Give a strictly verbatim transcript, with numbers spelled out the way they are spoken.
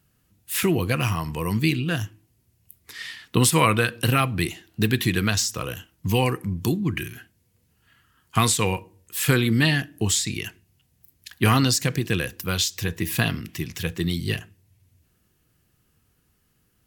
frågade han vad de ville. De svarade, Rabbi, det betyder mästare, var bor du? Han sa, följ med och se. Johannes kapitel ett, vers trettiofem till trettionio.